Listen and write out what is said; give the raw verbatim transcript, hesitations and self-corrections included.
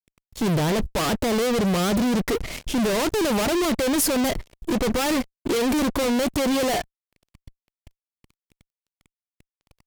இந்த ஆளை பார்த்தாலே ஒரு மாதிரி இருக்கு. இந்த ஆட்டோல வரமாட்டேன்னு சொன்ன, இப்ப பாரு எங்க இருக்கோம்னே தெரியல.